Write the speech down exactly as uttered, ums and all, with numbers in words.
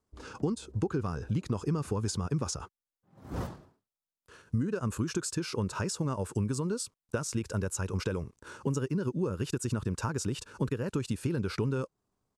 Und Buckelwal liegt noch immer vor Wismar im Wasser. Müde am Frühstückstisch und Heißhunger auf Ungesundes? Das liegt an der Zeitumstellung. Unsere innere Uhr richtet sich nach dem Tageslicht und gerät durch die fehlende Stunde